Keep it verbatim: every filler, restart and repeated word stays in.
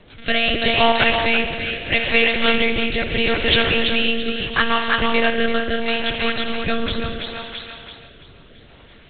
Frente ao prefeito, prefeito Manderlinde abriu seja bem-vindo. A nossa primeira dama também foi no